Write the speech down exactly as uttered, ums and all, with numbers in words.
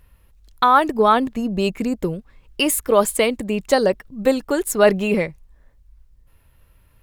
ਆਂਢ ਗੁਆਂਢ ਦੀ ਬੇਕਰੀ ਤੋਂ ਇਸ ਕ੍ਰੋਇਸੈਂਟ ਦੀ ਝਲਕ ਬਿਲਕੁਲ ਸਵਰਗੀ ਹੈ